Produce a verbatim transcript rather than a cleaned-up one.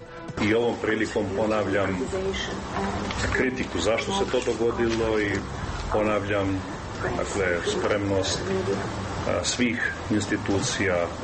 I ovom prilikom ponavljam kritiku zašto se to dogodilo i ponavljam dakle spremnost svih institucija